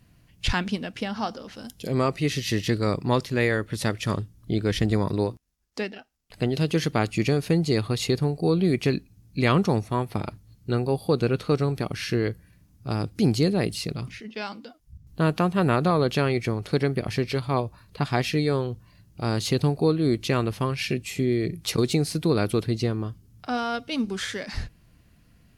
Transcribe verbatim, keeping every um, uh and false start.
产品的偏好得分。就 M L P 是指这个 Multi-Layer Perceptron 一个神经网络。对的，感觉它就是把矩阵分解和协同过滤这两种方法能够获得的特征表示呃，并接在一起了。是这样的。那当他拿到了这样一种特征表示之后，他还是用呃协同过滤这样的方式去求近似度来做推荐吗？呃，并不是。